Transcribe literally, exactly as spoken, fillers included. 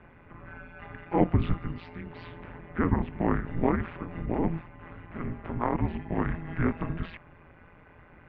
Opposite instincts, Ganor's by life and love, and Tanara's by death and destruction.